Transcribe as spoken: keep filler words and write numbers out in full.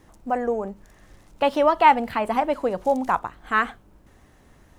บอลลูนแกคิดว่าแกเป็นใครจะให้ไปคุยกับผู้กำกับอะฮะ